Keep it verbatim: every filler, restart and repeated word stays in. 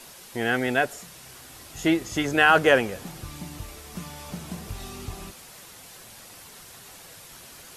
You know, I mean, that's, she, she's now getting it.